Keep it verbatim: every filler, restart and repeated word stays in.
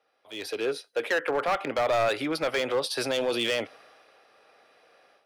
obvious it is. The character we're talking about, uh, he was an evangelist. His name was Evangelist.